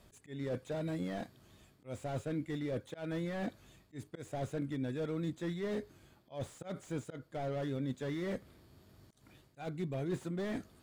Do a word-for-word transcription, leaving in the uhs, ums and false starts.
इसके लिए अच्छा नहीं है, प्रशासन के लिए अच्छा नहीं है। इस पे शासन की नज़र होनी चाहिए और सख्त से सख्त कार्रवाई होनी चाहिए ताकि भविष्य में